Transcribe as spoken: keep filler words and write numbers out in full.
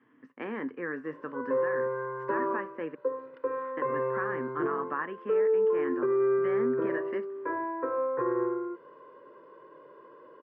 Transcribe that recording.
and irresistible desserts. Start by saving with Prime on all body care and candles. Then get a fifty